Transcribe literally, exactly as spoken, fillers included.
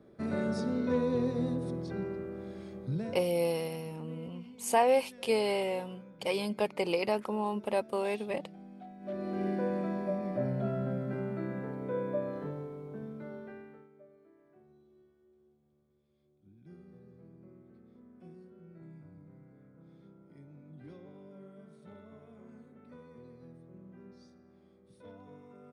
Em, ¿sabes que, que hay en cartelera como para poder ver?